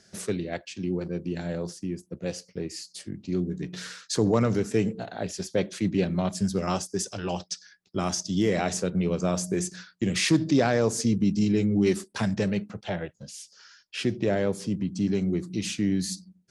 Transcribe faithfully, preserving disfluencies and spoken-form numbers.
fully actually whether the I L C is the best place to deal with it. So one of the things, I suspect Phoebe and Martins were asked this a lot last year. I certainly was asked this, you know, should the I L C be dealing with pandemic preparedness? Should the I L C be dealing with issues